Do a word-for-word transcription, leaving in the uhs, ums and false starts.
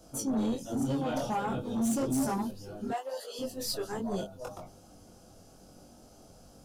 Tigné, zéro trois, sept cents Bellerive-sur-Allier